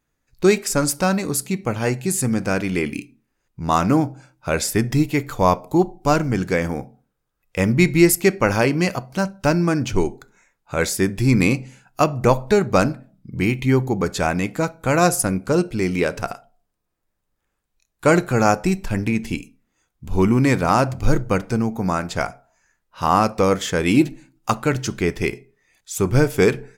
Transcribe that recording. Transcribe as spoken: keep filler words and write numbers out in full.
तो एक संस्था ने उसकी पढ़ाई की जिम्मेदारी ले ली, मानो हर सिद्धि के ख्वाब को पर मिल गए हों। एमबीबीएस के पढ़ाई में अपना तन मन झोंक हर सिद्धि ने अब डॉक्टर बन बेटियों को बचाने का कड़ा संकल्प ले लिया था। कड़कड़ाती ठंडी थी। भोलू ने रात भर बर्तनों को मांझा। हाथ और शरीर अकड़ चुके थे। सुबह फिर